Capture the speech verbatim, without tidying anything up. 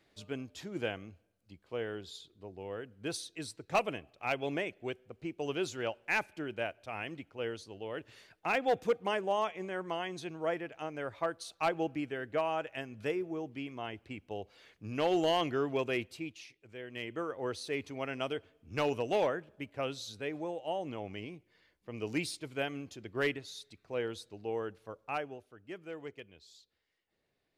husband to them, declares the Lord. This is the covenant I will make with the people of Israel after that time, declares the Lord. I will put my law in their minds and write it on their hearts. I will be their God, and they will be my people. No longer will they teach their neighbor or say to one another, know the Lord, because they will all know me, from the least of them to the greatest, declares the Lord. For I will forgive their wickedness